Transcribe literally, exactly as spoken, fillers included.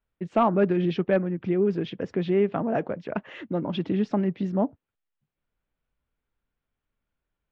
Et ça en mode, j'ai chopé la mononucléose, je sais pas ce que j'ai, enfin voilà quoi, tu vois? Non, non, j'étais juste en épuisement.